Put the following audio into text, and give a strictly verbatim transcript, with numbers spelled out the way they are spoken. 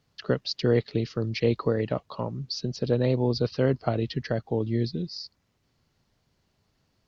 scripts directly from jQuery dot com since it enables a third party to track all users.